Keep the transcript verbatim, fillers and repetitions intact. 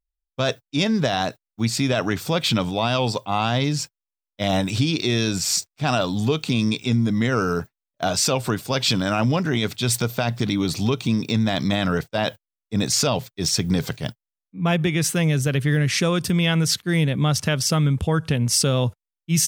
But in that, we see that reflection of Lyle's eyes, and he is kind of looking in the mirror, uh, self-reflection. And I'm wondering if just the fact that he was looking in that manner, if that in itself is significant. My biggest thing is that if you're going to show it to me on the screen, it must have some importance. So he's